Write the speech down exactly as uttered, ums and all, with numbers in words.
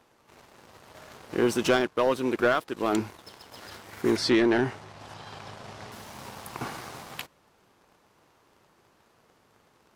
Here's the giant Belgium, the grafted one. You can see in there.